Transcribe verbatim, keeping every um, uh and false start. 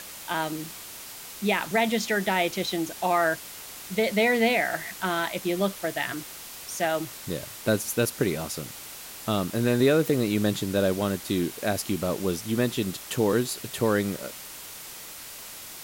um, yeah, registered dietitians are, they're there uh, if you look for them. So yeah, that's that's pretty awesome. Um, and then the other thing that you mentioned that I wanted to ask you about was you mentioned tours, touring